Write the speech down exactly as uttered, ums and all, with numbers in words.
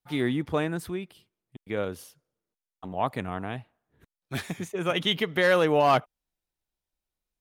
are you playing this week? He goes, I'm walking, aren't I? It's like he could barely walk.